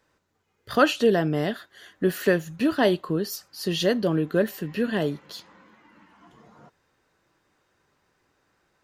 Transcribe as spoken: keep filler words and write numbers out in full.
Proche de la mer, le fleuve Buraïcos se jette dans le golfe Buraïque.